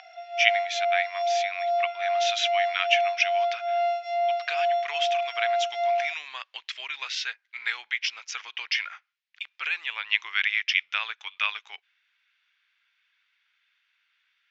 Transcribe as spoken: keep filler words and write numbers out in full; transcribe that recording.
Čini mi se da imam silnih problema sa svojim načinom života. U tkanju prostorno-vremenskog kontinuuma otvorila se neobična crvotočina i prenijela njegove riječi daleko, daleko